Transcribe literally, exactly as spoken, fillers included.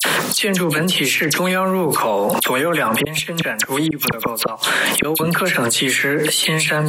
建筑本体是中央入口，左右两边伸展出翼部的构造，由文科省技师新山